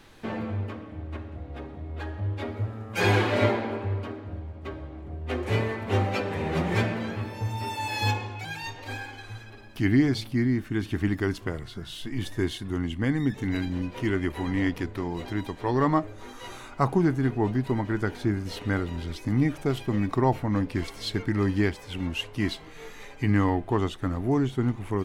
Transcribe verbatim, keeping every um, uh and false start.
Κυρίες, κύριοι, φίλες και φίλοι, καλησπέρα σας. Είστε συντονισμένοι με την ελληνική ραδιοφωνία και το τρίτο πρόγραμμα. Ακούτε την εκπομπή «Το μακρύ ταξίδι της μέρας μέσα στη νύχτα». Στο μικρόφωνο και στις επιλογές της μουσικής είναι ο Κώστας Καναβούρης, στον ήχο